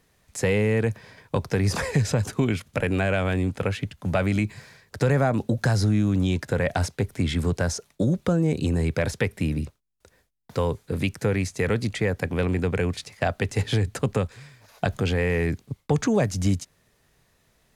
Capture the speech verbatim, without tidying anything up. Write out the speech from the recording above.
cér, o ktorých sme sa tu už pred nahrávaním trošičku bavili, ktoré vám ukazujú niektoré aspekty života z úplne inej perspektívy. To vy, ktorí ste rodičia, tak veľmi dobre určite chápete, že toto akože počúvať deti